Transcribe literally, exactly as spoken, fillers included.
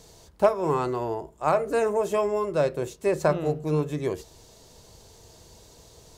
多分あの安全保障問題として鎖国の授業をして、